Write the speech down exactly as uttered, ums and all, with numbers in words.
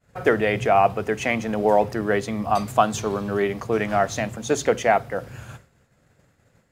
their day job, but they're changing the world through raising um, funds for Room to Read, including our San Francisco chapter.